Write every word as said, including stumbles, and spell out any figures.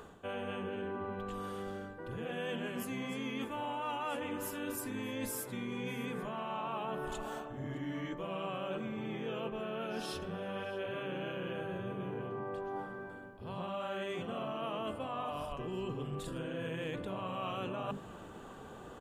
Denn sie weiß, es ist die Wacht über ihr bestellt. Einer wacht und trägt allein